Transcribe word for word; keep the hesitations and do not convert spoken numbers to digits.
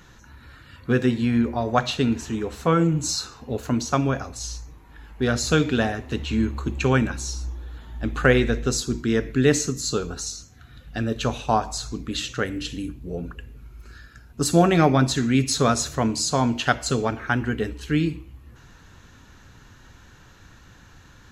Whether you are watching through your phones or from somewhere else, we are so glad that you could join us, and pray that this would be a blessed service and that your hearts would be strangely warmed. This morning I want to read to us from Psalm chapter one hundred and three.